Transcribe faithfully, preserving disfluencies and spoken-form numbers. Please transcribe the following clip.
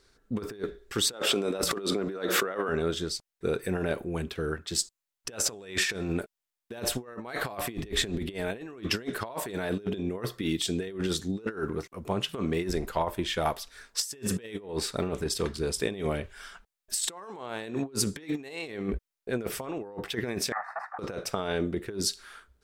with the perception that that's what it was going to be like forever. And it was just the internet winter, just desolation. That's where my coffee addiction began. I didn't really drink coffee, and I lived in North Beach, and they were just littered with a bunch of amazing coffee shops. Sid's Bagels. I don't know if they still exist. Anyway, Starmine was a big name in the fun world, particularly in San Francisco at that time, because